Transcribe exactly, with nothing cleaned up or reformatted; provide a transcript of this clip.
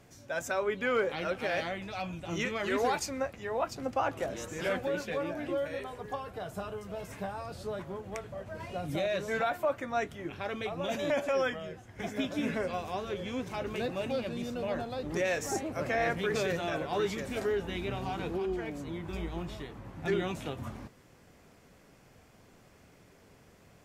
That's how we do it. I, okay. I already know. I'm, I'm you, doing my you're research. watching the you're watching the podcast. Yes, dude. So I appreciate what, what are we learning on the podcast? How to invest cash? Like what? what that's yes, dude. I fucking like you. How to make money. I like you. He's teaching uh, all the youth how to make Next money and be smart. Like yes. Okay. I appreciate because, uh, that. I all appreciate the YouTubers that. They get a lot of contracts and you're doing your own shit. I mean, your own stuff.